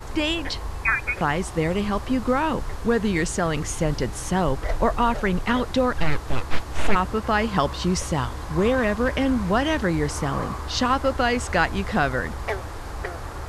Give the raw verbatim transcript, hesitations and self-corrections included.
stage. Shopify's there to help you grow. Whether you're selling scented soap or offering outdoor outfits, Shopify helps you sell. Wherever and whatever you're selling, Shopify's got you covered.